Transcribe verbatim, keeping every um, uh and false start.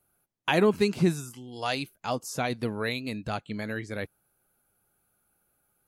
I don't think his life outside the ring and documentaries that I